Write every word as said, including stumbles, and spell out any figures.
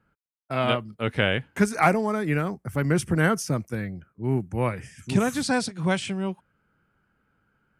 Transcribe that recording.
Um, yep. Okay. Because I don't want to, you know, if I mispronounce something, oh boy. Can Oof. I just ask a question real quick?